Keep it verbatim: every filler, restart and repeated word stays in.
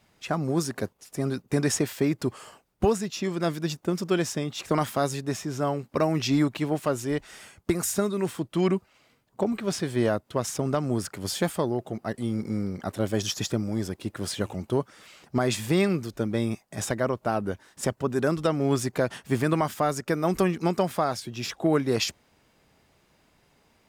a música tendo, tendo esse efeito positivo na vida de tantos adolescentes que estão na fase de decisão, para onde ir, o que vou fazer, pensando no futuro. Como que você vê a atuação da música? Você já falou com, em, em, através dos testemunhos aqui que você já contou, mas vendo também essa garotada se apoderando da música, vivendo uma fase que é não tão, não tão fácil, de escolhas,